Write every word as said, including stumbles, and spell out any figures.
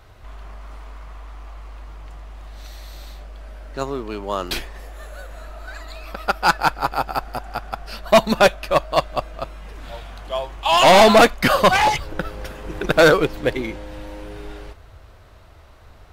Probably we won. Oh my god! Oh, go. oh, oh my god! No, that was me.